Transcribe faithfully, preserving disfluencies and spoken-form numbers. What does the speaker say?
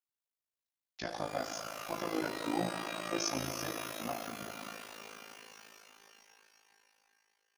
quatre impasse Roger de la Tour, soixante-dix-sept Martinique.